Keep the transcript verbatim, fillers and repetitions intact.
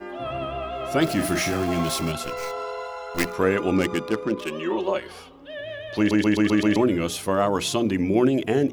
Thank you for sharing in this message. We pray it will make a difference in your life. Please, please, please, please, please joining us for our Sunday morning and